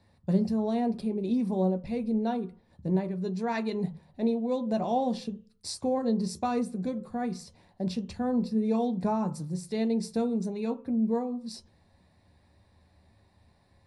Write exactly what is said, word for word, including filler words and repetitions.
But into the land came an evil and a pagan knight, the knight of the dragon, and he willed that all should scorn and despise the good Christ, and should turn to the old gods of the standing stones and the oaken groves.